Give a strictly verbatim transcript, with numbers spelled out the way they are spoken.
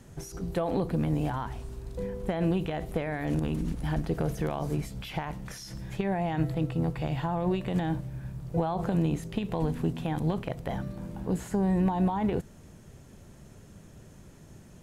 Don't look him in the eye. Then we get there and we had to go through all these checks. Here I am thinking, okay, how are we gonna welcome these people if we can't look at them? It was so in my mind, it was